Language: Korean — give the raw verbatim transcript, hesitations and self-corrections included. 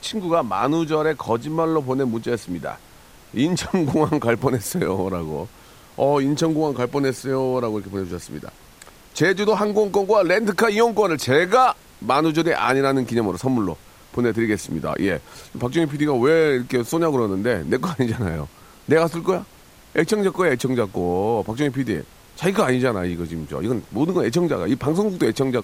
친구가 만우절에 거짓말로 보낸 문자였습니다. 인천공항 갈 뻔했어요 라고. 어 인천공항 갈 뻔했어요 라고 이렇게 보내주셨습니다. 제주도 항공권과 렌트카 이용권을 제가 만우절이 아니라는 기념으로 선물로 보내드리겠습니다. 예, 박정희 피디가 왜 이렇게 쏘냐고 그러는데 내 거 아니잖아요. 내가 쓸 거야? 애청자 거야, 애청자 거. 박정희 피디 자기 거 아니잖아. 이거 지금 저 이건 모든 건 애청자가, 이 방송국도 애청자